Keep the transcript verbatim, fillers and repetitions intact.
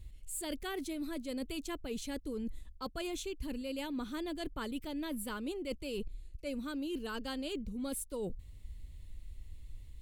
सरकार जेव्हा जनतेच्या पैशातून अपयशी ठरलेल्या महानगरपालिकांना जामीन देते तेव्हा मी रागाने धुमसतो.